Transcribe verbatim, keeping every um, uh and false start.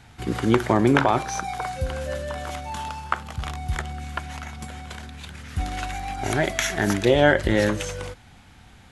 Continue forming the box. Alright, and there is